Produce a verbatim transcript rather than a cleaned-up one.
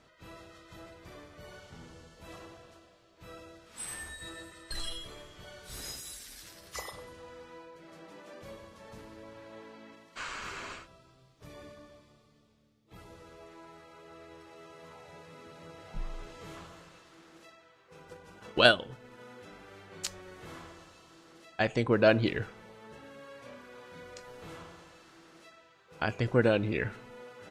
Well, I think we're done here. I think we're done here.